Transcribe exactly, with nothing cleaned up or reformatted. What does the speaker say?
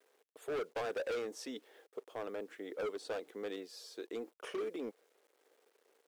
forward by the A N C for parliamentary oversight committees, including